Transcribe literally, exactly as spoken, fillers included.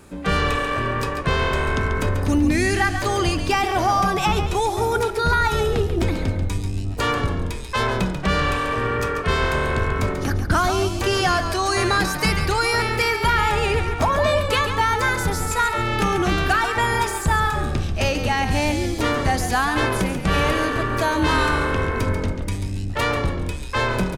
Kun myyrä tuli kerhoon, ei puhunut lain. Ja kaikkia tuimasti tuijotti väin. Oli kepänä se sattunut kaivellessaan, eikä heltä saanut se helpottamaan.